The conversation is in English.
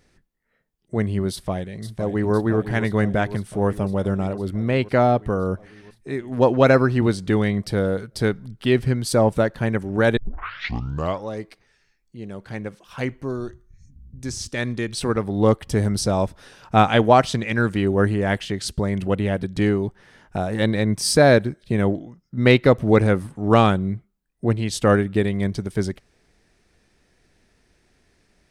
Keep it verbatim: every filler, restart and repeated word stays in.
when he was fighting. That we were we were kind of going back and forth on whether or not it was makeup or it, what whatever he was doing to to give himself that kind of red, not like, you know, kind of hyper distended sort of look to himself. Uh, I watched an interview where he actually explained what he had to do, uh, and and said, you know, makeup would have run when he started getting into the physical.